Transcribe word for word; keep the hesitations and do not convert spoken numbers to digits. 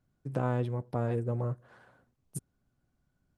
Uma paz, dá uma